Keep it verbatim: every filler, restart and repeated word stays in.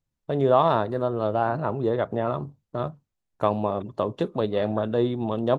nó như đó à, cho nên là ra nào cũng dễ gặp nhau lắm đó. Còn mà tổ chức mà dạng mà đi mà nhóm